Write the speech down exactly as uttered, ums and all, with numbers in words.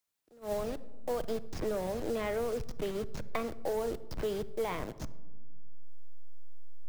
known for its long, narrow streets and all street lamps.